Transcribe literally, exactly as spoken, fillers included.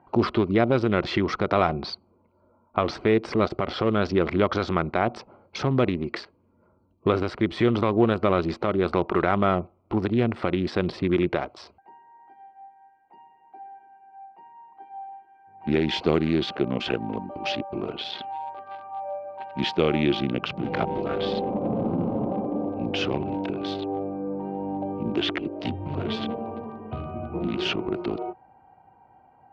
custodiades en arxius catalans. Els fets, les persones i els llocs esmentats són verídics. Les descripcions d'algunes de les històries del programa podrien ferir sensibilitats. Hi ha històries que no semblen possibles. Històries inexplicables, insòlites, indescriptibles i, sobretot,